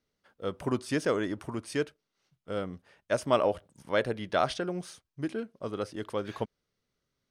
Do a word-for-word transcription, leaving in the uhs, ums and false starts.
äh, produzierst ja oder ihr produziert ähm, erstmal auch weiter die Darstellungsmittel, also dass ihr quasi kommt